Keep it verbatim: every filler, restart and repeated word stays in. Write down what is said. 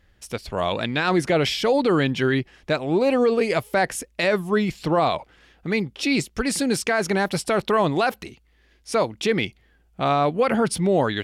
to throw, and now he's got a shoulder injury that literally affects every throw. I mean, geez, pretty soon this guy's going to have to start throwing lefty. So, Jimmy, uh, what hurts more, your